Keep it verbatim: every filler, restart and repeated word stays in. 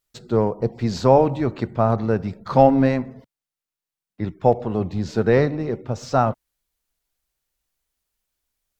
questo episodio che parla di come il popolo di Israele è passato